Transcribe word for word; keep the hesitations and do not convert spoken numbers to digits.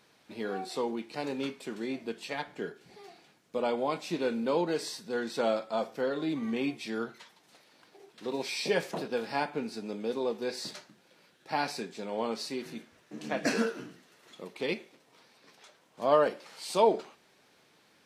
here, and so we kind of need to read the chapter. But I want you to notice there's a, a fairly major little shift that happens in the middle of this passage, and I want to see if you catch it. Okay? All right, so